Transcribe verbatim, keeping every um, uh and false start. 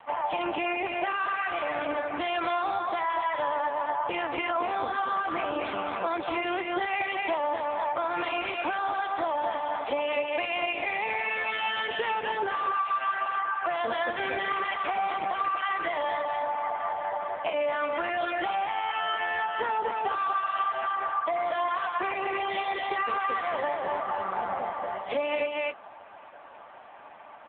Can get started in the same old pattern. If you want me, won't you search us for me closer? Take me into the night, whether the night can find us, and we'll dance to the song that I feel inside us. Take